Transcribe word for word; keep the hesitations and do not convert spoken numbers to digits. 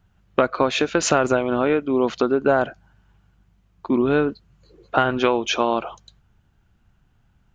و کاشف سرزمین‌های دورافتاده در گروه پنجاه و چهار